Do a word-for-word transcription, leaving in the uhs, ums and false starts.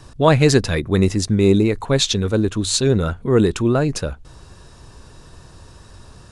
Why hesitate when it is merely a question of a little sooner or a little later?